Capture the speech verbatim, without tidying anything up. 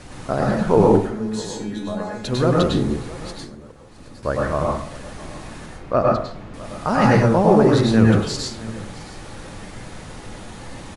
I hope you'll excuse my interrupting you, Lycan, but I have always noticed